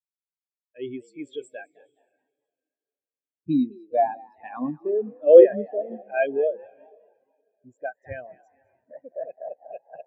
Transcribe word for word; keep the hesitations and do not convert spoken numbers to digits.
He's he's just that good. He's that talented? Oh yeah, I would. He's got talent.